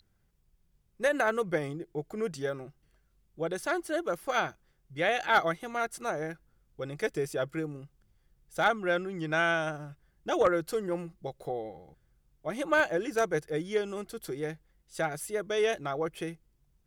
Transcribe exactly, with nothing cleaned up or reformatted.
Ne nna no bɛn okunu deɛ no, wɔde santere bɛfaa beae a ɔhemmaa tenaeɛ wɔ ne nkataasiabere mu. Saa mmerɛ no nyinaa na wɔreto nnwom bɔkɔɔ. Ɔhemmaa Elisabet ayie no ntotoyɛ hyɛ aseɛ bɛyɛ nnaawɔtwe